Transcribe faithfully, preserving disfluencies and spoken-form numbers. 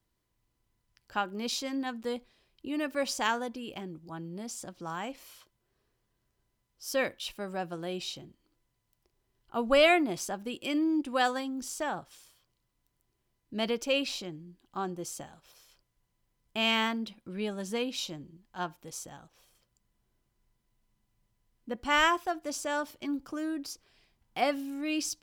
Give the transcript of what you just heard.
cognition of the universality and oneness of life, search for revelation, awareness of the indwelling self, meditation on the self, and realization of the self. The path of the self includes every